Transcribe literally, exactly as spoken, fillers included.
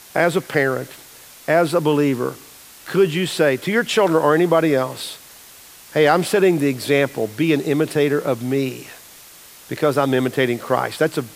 as a parent, as a believer, could you say to your children or anybody else, hey, I'm setting the example, be an imitator of me because I'm imitating Christ. That's a